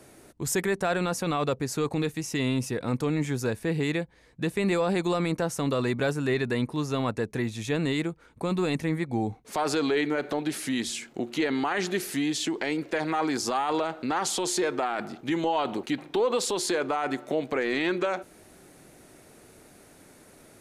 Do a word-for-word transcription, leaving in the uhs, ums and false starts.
O secretário nacional da Pessoa com Deficiência, Antônio José Ferreira, defendeu a regulamentação da Lei Brasileira da Inclusão até três de janeiro, quando entra em vigor. Fazer lei não é tão difícil. O que é mais difícil é internalizá-la na sociedade, de modo que toda a sociedade compreenda